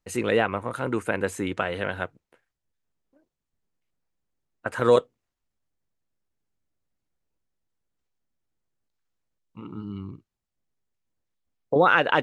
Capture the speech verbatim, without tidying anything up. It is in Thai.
สิ่งหลายอย่างมันค่อนข้างดูแฟนตาซีไปใช่ไหมครับอรรถรสอืมเพราะว่าอาจอาจ